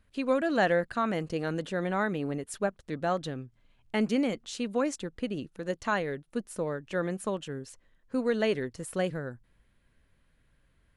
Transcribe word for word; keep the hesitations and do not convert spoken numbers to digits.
He wrote a letter commenting on the German army when it swept through Belgium, and in it she voiced her pity for the tired, footsore German soldiers who were later to slay her.